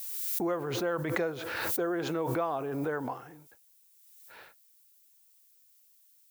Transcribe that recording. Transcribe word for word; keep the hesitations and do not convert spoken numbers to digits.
whoever's there, because there is no God in their mind.